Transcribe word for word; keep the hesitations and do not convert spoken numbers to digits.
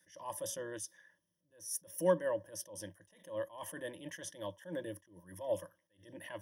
officers. This, the four-barrel pistols in particular offered an interesting alternative to a revolver. They didn't have